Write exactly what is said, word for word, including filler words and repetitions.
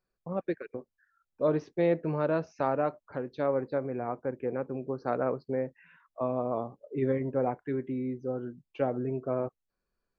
वहां पे करो। तो और इसमें तुम्हारा सारा खर्चा वर्चा मिला करके ना तुमको सारा उसमें इवेंट और एक्टिविटीज और ट्रैवलिंग का